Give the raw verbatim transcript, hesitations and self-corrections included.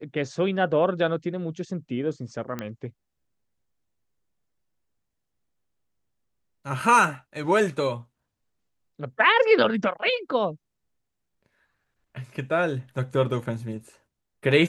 que soy nadador ya no tiene mucho sentido, sinceramente. Ajá, he vuelto. ¡Perry, el ornitorrinco! ¿Qué tal, doctor Doofenshmirtz? ¿Creéis